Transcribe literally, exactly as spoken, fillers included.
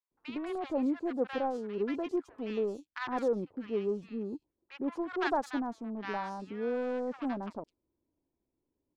बियो थैनि सोदोबफ्रा ओरैबायदि थौले आरो ओंथि गैयै दि बेखौ सोरबा खोनासङोब्ला बियो सोमोनांथाव।